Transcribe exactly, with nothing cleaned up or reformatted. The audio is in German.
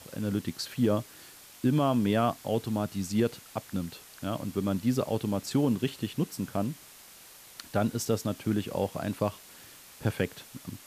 Analytics vier immer mehr automatisiert abnimmt. Ja, und wenn man diese Automation richtig nutzen kann, dann ist das natürlich auch einfach perfekt.